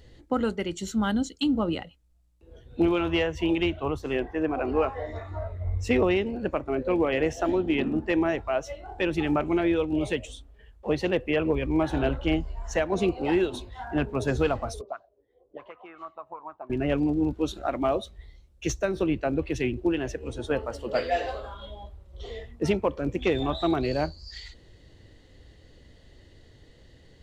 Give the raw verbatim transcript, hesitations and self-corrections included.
por los Derechos Humanos en Guaviare. Muy buenos días, Ingrid y todos los televidentes de Marandúa. Sí, hoy en el departamento del Guaviare estamos viviendo un tema de paz, pero sin embargo han habido algunos hechos. Hoy se le pide al gobierno nacional que seamos incluidos en el proceso de la paz total, ya que aquí de una otra forma también hay algunos grupos armados que están solicitando que se vinculen a ese proceso de paz total. Es importante que de una u otra manera